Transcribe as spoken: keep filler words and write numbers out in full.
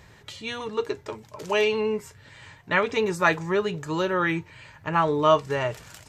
cute. Look at the wings. And everything is like really glittery. And I love that.